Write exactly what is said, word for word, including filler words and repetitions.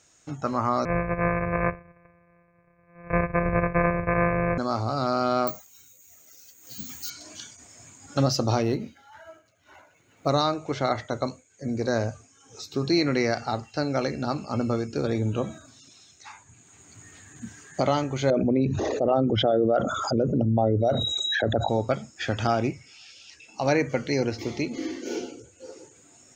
नमः नमः நம சபாயை பராங்குஷாஷ்டகம் என்கிற ஸ்துதியினுடைய அர்த்தங்களை நாம் அனுபவித்து வருகின்றோம். பராங்குஷ முனி, பராங்குஷாழ்வார் அல்லது நம்மாழ்வார், ஷடகோபர், ஷடாரி, அவரை பற்றி ஒரு ஸ்துதி.